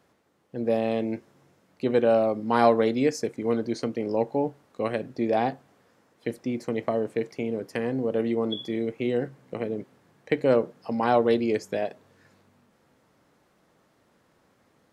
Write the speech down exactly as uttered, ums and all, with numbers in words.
and then give it a mile radius. If you want to do something local, go ahead and do that. fifty, twenty-five, or fifteen, or ten, whatever you want to do here. Go ahead and pick a, a mile radius that